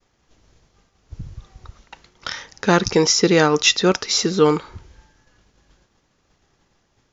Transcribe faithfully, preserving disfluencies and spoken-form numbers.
каркин сериал четвертый сезон